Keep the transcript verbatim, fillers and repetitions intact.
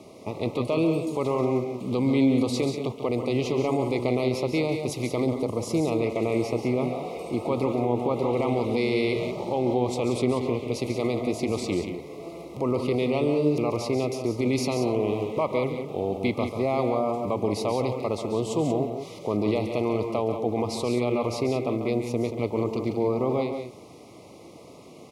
En total fueron dos mil doscientos cuarenta y ocho gramos de cannabis sativa, específicamente resina de cannabis sativa, y cuatro coma cuatro gramos de hongos alucinógenos, específicamente psilocibin. Por lo general, la resina se utilizan vapor o pipas de agua, vaporizadores para su consumo. Cuando ya está en un estado un poco más sólido la resina, también se mezcla con otro tipo de droga.